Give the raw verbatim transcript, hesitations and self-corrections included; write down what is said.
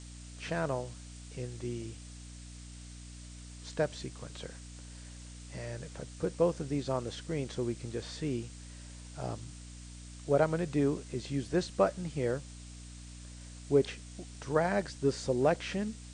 channel in the step sequencer. And if I put both of these on the screen so we can just see, um, what I'm going to do is use this button here, which drags the selection